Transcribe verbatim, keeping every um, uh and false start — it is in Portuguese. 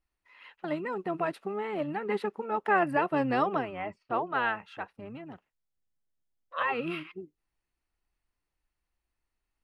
Falei: "Não, então pode comer". Ele: "Não, deixa eu comer o casal". Eu falei: "Não mãe, é só o macho, a fêmea não". Aí